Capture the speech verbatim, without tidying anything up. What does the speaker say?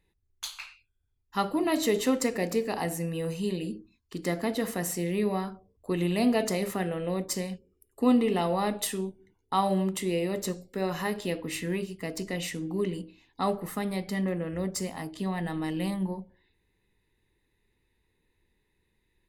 Hakuna chochote katika azimio hili kitakachofasiriwa kulilenga taifa lolote, kundi la watu au mtu yeyote kupewa haki ya kushiriki katika shughuli au kufanya tendo lolote akiwa na malengo